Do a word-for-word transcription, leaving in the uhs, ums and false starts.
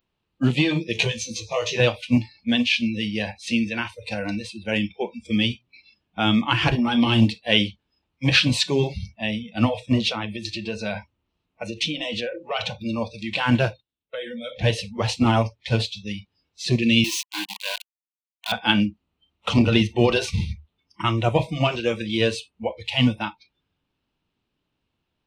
review the Coincidence Authority, they often mention the uh, scenes in Africa, and this was very important for me. Um, I had in my mind a mission school, a, an orphanage I visited as a, as a teenager right up in the north of Uganda, very remote place of West Nile, close to the Sudanese and, uh, and Congolese borders. And I've often wondered over the years what became of that